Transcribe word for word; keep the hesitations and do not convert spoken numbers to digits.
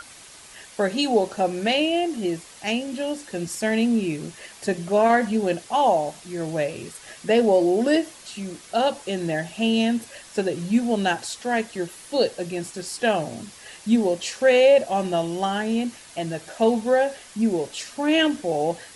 For he will command his angels concerning you to guard you in all your ways. They will lift you up in their hands so that you will not strike your foot against a stone. You will tread on the lion and the cobra. You will trample